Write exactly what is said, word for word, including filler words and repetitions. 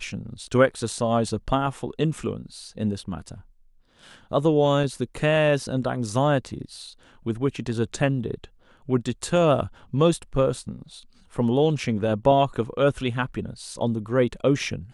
actions to exercise a powerful influence in this matter. Otherwise, the cares and anxieties with which it is attended would deter most persons from launching their bark of earthly happiness on the great ocean